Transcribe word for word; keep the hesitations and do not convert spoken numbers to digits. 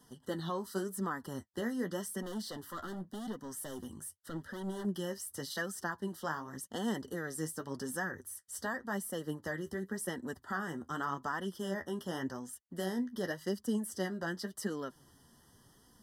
than Whole Foods Market. They're your destination for unbeatable savings, from premium gifts to show-stopping flowers and irresistible desserts. Start by saving thirty-three percent with Prime on all body care and candles. Then get a fifteen stem bunch of tulips